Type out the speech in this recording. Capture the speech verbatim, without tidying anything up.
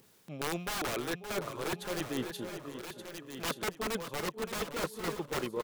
ମୁଁ ମୋ ୱାଲେଟଟା ଘରେ ଛାଡ଼ି ଦେଇଛି। ମୋତେ ପୁଣି ଘରକୁ ଯାଇକି ଆସିବାକୁ ପଡ଼ିବ।